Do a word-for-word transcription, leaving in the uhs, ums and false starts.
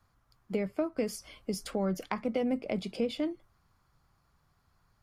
Their focus is towards academic education.